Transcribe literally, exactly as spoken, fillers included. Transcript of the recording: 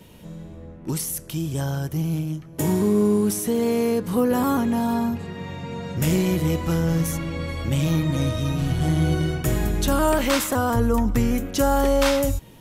उसकी यादें उसे भुलाना मेरे बस में नहीं है, चाहे सालों बीत जाए